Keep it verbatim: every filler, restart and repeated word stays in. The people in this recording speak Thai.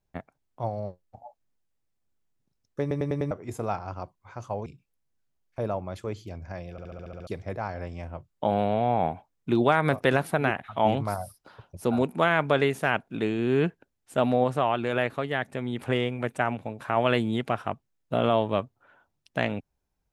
ฮะอ๋อเป็นเป็นเป็นแบบอิสระครับถ้าเขาให้เรามาช่วยเขียนให้เราเขียนให้ได้อะไรเงี้ยครับอ๋อหรือว่ามันก็เป็นลักษณะของบีบมาสมมุติว่าบริษัทหรือสโมสรหรืออะไรเขาอยากจะมีเพลงประจำของเขาอะไรอย่างนี้ป่ะครับแล้วเราแบบแต่ง